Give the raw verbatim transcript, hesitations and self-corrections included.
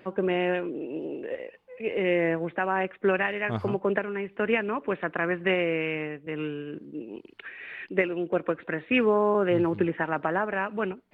Lo que me eh, gustaba explorar era Ajá. cómo contar una historia, ¿no? Pues a través de, del, de un cuerpo expresivo, de no utilizar la palabra, bueno...